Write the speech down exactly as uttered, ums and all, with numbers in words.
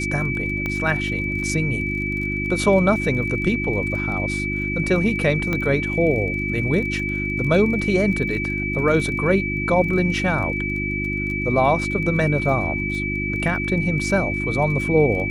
stamping and slashing and singing, but saw nothing of the people of the house until he came to the great hall, in which, the moment he entered it, arose a great goblin shout. The last of the men-at-arms, the captain himself, was on the floor,